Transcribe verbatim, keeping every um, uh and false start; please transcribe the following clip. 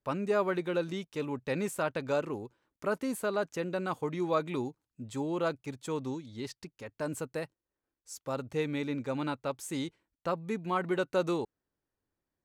ಪಂದ್ಯಾವಳಿಗಳಲ್ಲಿ ಕೆಲ್ವು ಟೆನ್ನಿಸ್ ಆಟಗಾರ್ರು ಪ್ರತೀ ಸಲ ಚೆಂಡನ್ನ ಹೊಡ್ಯುವಾಗ್ಲೂ ಜೋರಾಗ್ ಕಿರ್ಚೋದು ಎಷ್ಟ್ ಕೆಟ್ಟನ್ಸತ್ತೆ, ಸ್ಪರ್ಧೆ ಮೇಲಿನ್ ಗಮನ ತಪ್ಸಿ ತಬ್ಬಿಬ್ಬ್ ಮಾಡ್ಬಿಡತ್ತದು.